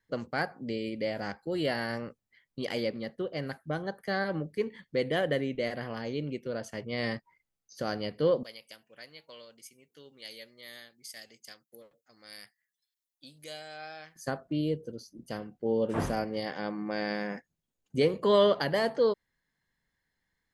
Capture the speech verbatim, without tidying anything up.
tempat di daerahku yang mie ayamnya tuh enak banget Kak. Mungkin beda dari daerah lain gitu rasanya. Soalnya tuh banyak campurannya kalau di sini tuh mie ayamnya bisa dicampur sama iga, sapi, terus dicampur misalnya sama jengkol, ada tuh.